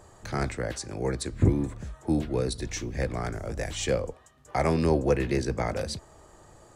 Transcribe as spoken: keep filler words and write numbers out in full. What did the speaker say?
contracts in order to prove who was the true headliner of that show. I don't know what it is about us.